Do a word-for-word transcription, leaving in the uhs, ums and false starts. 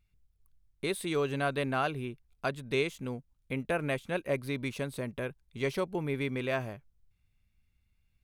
ਇਸ ਯੋਜਨਾ ਦੇ ਨਾਲ ਹੀ ਅੱਜ ਦੇਸ਼ ਨੂੰ ਇੰਟਰਨੈਸ਼ਨਲ ਐਕਜ਼ੀਬਿਸ਼ਨ ਸੈਂਟਰ ਯਸ਼ੋਭੂਮੀ ਵੀ ਮਿਲਿਆ ਹੈ।